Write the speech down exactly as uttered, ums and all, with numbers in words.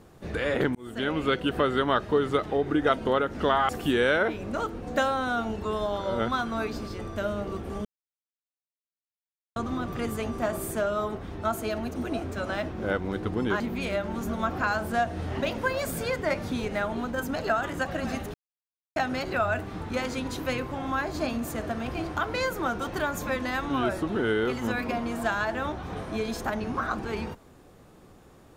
Demos, viemos aqui fazer uma coisa obrigatória, claro, que é... No tango, é. Uma noite de tango com toda uma apresentação. Nossa, e é muito bonito, né? É muito bonito. Aí viemos numa casa bem conhecida aqui, né? Uma das melhores, acredito que é a melhor. E a gente veio com uma agência também, que a, gente, a mesma, do transfer, né, amor? Isso mesmo. Eles organizaram e a gente tá animado aí.